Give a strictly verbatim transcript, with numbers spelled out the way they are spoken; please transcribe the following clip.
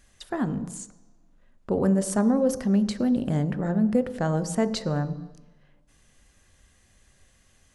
friends. But when the summer was coming to an end, Robin Goodfellow said to him,